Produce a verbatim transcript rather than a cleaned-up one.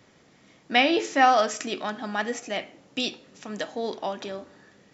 Mary fell asleep on her mother's lap beat from the whole ordeal